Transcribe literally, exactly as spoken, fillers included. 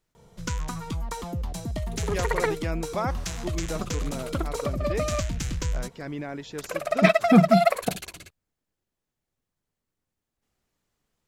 Gapiradigan vaqt bugungi dasturni arzongidek Kamina Alisher Siddiq